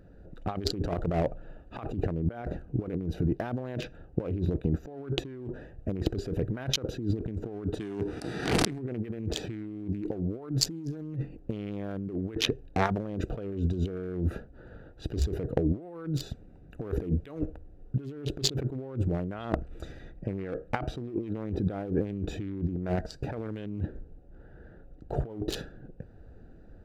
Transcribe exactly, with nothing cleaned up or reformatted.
Obviously talk about hockey coming back, what it means for the Avalanche, what he's looking forward to, any specific matchups he's looking forward to. I think we're going to get into the award season and which Avalanche players deserve specific awards, or if they don't deserve specific awards, why not? And we are absolutely going to dive into the Max Kellerman quote